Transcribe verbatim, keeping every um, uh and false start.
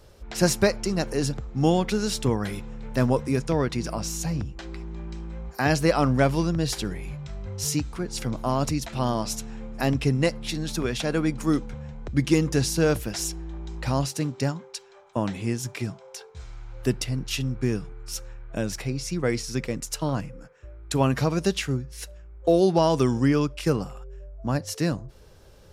suspecting that there's more to the story than what the authorities are saying. As they unravel the mystery, secrets from Artie's past and connections to a shadowy group begin to surface, casting doubt on his guilt. The tension builds as Casey races against time to uncover the truth, all while the real killer might still